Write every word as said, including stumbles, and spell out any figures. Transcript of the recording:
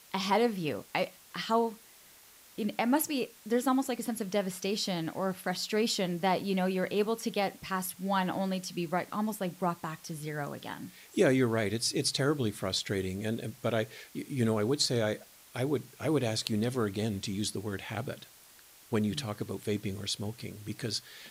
ahead of you. I how you know, it must be, there's almost like a sense of devastation or frustration that, you know, you're able to get past one only to be right, almost like brought back to zero again. Yeah, you're right. It's it's terribly frustrating. And but I, you know, I would say I I would I would ask you never again to use the word habit when you talk about vaping or smoking, because